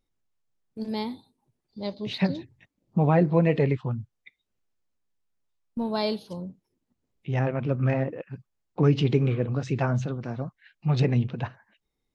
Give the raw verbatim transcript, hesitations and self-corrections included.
मैं मैं पूछती यार, हूँ। मोबाइल फोन या टेलीफोन? Mobile phone. यार मतलब मैं कोई चीटिंग नहीं करूंगा, सीधा आंसर बता रहा हूँ, मुझे नहीं पता.